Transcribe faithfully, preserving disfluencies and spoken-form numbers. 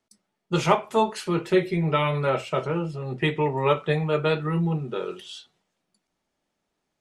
The shop folks were taking down their shutters and people were opening their bedroom windows.